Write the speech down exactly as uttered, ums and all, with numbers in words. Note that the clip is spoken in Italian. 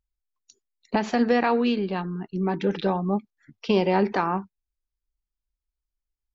La salverà William, il maggiordomo, che in realtà...